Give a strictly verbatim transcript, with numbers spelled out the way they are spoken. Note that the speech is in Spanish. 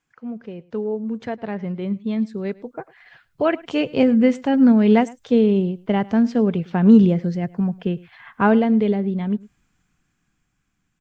como que tuvo mucha trascendencia en su época, porque es de estas novelas que tratan sobre familias, o sea, como que hablan de la dinámica